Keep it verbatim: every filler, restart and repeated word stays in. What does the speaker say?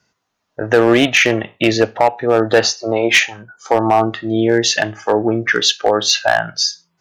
The region is a popular destination for mountaineers and for winter sports fans.